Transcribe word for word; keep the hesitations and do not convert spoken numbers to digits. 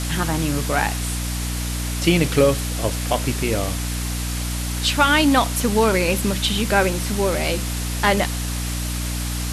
have any regrets. Tina Clough of Poppy P R. Try not to worry as much as you're going to worry, and